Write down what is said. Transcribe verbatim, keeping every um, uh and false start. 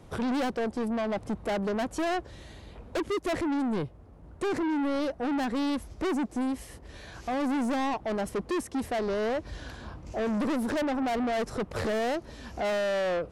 Relis attentivement ma petite table de matière. Et puis terminé. Terminé, on arrive positif en se disant on a fait tout ce qu'il fallait. On devrait normalement être prêt. Euh,